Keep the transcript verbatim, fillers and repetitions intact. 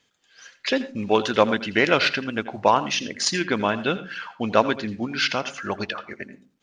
Clinton wollte damit die Wählerstimmen der kubanischen Exilgemeinde und damit den Bundesstaat Florida gewinnen.